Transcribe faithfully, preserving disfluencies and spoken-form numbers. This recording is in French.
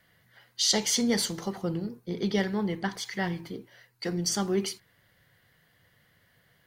Chaque signe a son propre nom et également des particularités comme une symbolique spécifique.